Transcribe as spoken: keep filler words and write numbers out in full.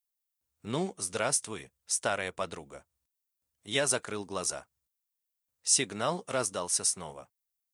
Ну, здравствуй, старая подруга. Я закрыл глаза. Сигнал раздался снова.